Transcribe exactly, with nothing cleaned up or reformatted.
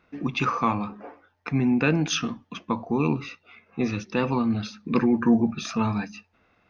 утихала. Комендантша успокоилась и заставила нас друг друга поцеловать.